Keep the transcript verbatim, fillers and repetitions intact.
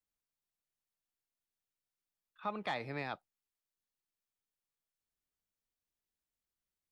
ข้าวมันไก่ใช่ไหมครับ